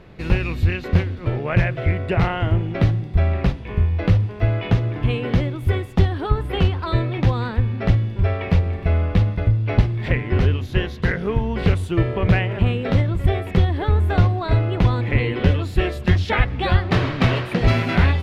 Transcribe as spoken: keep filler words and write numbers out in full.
Little sister, what have you done? Hey little sister, who's the only one? Hey little sister, who's your Superman? Hey little sister, who's the one you want? Hey little sister, shotgun.